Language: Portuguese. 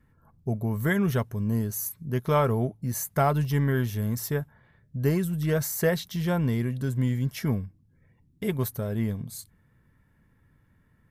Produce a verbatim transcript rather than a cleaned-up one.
O governo japonês declarou estado de emergência desde o dia sete de janeiro de dois mil e vinte e um e gostaríamos